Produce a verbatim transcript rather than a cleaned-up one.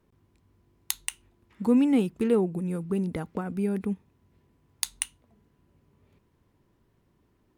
Gómìnà ìpínlẹ̀ Ògùn ni Ọ̀gbẹ́ni Dàpọ̀ Abíọ́dún.